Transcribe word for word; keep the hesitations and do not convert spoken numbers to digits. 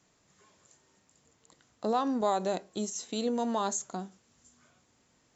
ламбада из фильма маска